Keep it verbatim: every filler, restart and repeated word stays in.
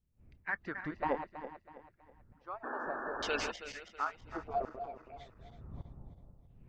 Activity on. Join the sensor.